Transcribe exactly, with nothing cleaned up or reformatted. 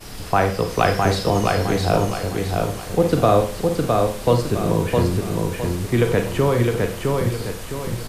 fight or flight response that we have, that we have. What's about, what's about positive emotion? Positive emotion. If you look at joy, you look at joy, you look at joy.